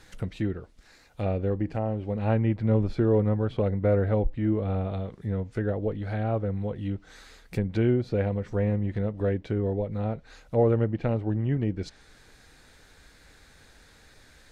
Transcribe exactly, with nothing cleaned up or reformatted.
computer. Uh, there will be times when I need to know the serial number so I can better help you, uh, you know, figure out what you have and what you can do, say how much RAM you can upgrade to or whatnot. Or there may be times when you need this.